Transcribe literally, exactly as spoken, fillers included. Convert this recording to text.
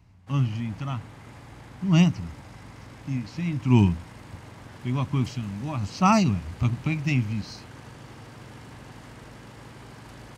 antes de entrar. Não entra. E você entrou, pegou a coisa que você não gosta, sai, ué. Para que tem vício?